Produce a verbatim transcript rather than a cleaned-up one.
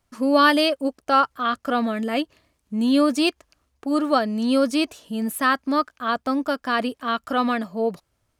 फुआले उक्त आक्रमणलाई नियोजित, पूर्वनियोजित हिंसात्मक आतङ्ककारी आक्रमण हो।